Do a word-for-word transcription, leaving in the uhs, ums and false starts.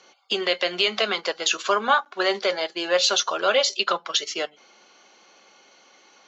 Independientemente de su forma, pueden tener diversos colores y composiciones.